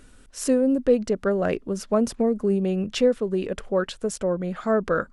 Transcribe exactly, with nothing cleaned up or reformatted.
Soon the Big Dipper light was once more gleaming cheerfully athwart the stormy harbor,